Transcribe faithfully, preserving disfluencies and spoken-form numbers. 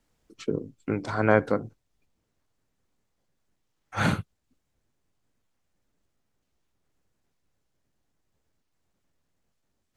في, في امتحانات ولا؟